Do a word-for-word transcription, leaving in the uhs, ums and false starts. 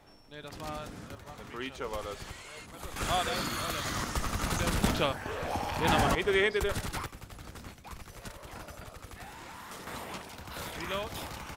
Ne, das war, äh, war ein Breacher. Breacher war das. Ah, der ist der Breacher. Den haben wir. Hinter dir, hinter dir. Reload.